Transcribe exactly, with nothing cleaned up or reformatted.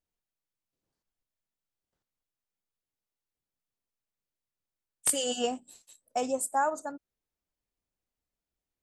Sí, ella estaba buscando.